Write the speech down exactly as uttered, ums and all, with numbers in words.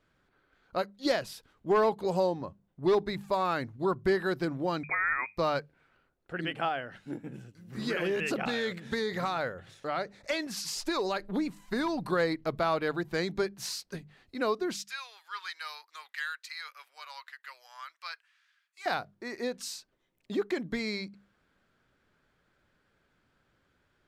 Uh, yes, we're Oklahoma. We'll be fine. We're bigger than one, but pretty big hire. really yeah, it's big a big, hire. big hire, right? And still, like, we feel great about everything, but you know, there's still really no no guarantee of what all could go on. But yeah, it, it's you can be.